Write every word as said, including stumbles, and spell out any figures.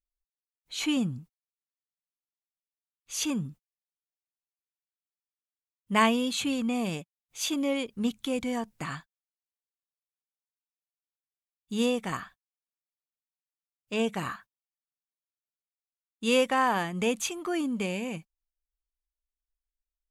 쉰, 신. 나이 쉰에 신을 믿게 되었다. 얘가, 애가. 얘가 내 친구인데